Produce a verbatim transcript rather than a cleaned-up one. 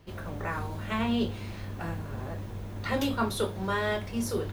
ของเราให้ถ้ามีความสุขมากที่สุด